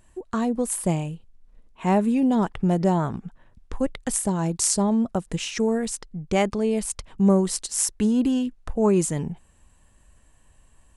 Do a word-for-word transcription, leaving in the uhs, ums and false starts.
I will say, have you not, madame, put aside some of the surest, deadliest, most speedy poison